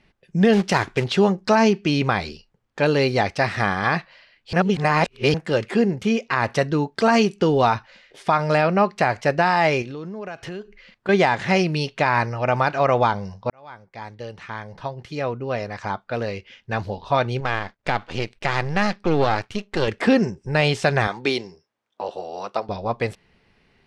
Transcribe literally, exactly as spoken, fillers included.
เนื่องจากเป็นช่วงใกล้ปีใหม่ก็เลยอยากจะหาน้ำมินาเองเกิดขึ้นที่อาจจะดูใกล้ตัวฟังแล้วนอกจากจะได้ลุ้นระทึกก็อยากให้มีการระมัดระวังระหว่างการเดินทางท่องเที่ยวด้วยนะครับก็เลยนำหัวข้อนี้มากับเหตุการณ์น่ากลัวที่เกิดขึ้นในสนามบินโอ้โหต้องบอกว่าเป็น